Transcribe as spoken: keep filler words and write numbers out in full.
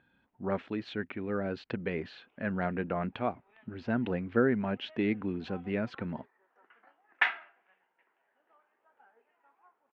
roughly circular as to base and rounded on top, resembling very much the igloos of the Eskimo.